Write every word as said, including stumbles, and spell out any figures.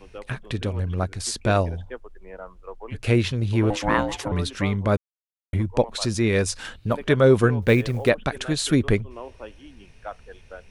acted on him like a spell. Occasionally he was roused from his dream by the who boxed his ears, knocked him over and bade him get back to his sweeping.